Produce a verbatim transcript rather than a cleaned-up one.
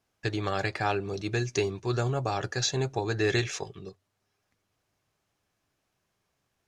di mare calmo e di bel tempo da una barca se ne può vedere il fondo.